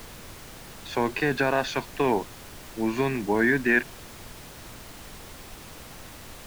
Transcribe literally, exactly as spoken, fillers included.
Соке жарашыктуу, узун бою дер.